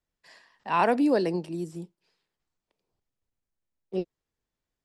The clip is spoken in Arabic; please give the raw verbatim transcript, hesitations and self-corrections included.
عربي ولا انجليزي؟